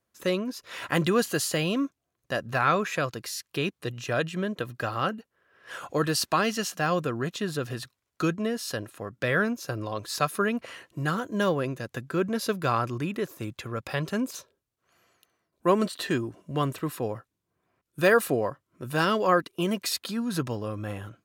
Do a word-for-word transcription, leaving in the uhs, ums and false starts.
things, and doest the same, that thou shalt escape the judgment of God? Or despisest thou the riches of his goodness and forbearance and longsuffering, not knowing that the goodness of God leadeth thee to repentance? Romans two, one through four. Therefore thou art inexcusable, O man,